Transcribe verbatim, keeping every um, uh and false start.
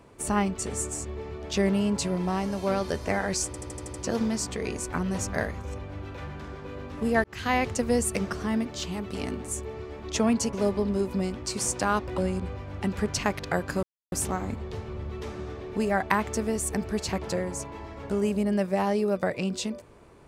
Scientists journeying to remind the world that there are still mysteries on this earth. We are kayaktivists and climate champions, joined a global movement to stop oiling and protect our coastline. We are activists and protectors, believing in the value of our ancient